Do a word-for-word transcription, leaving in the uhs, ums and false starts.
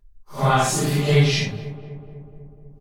Classification.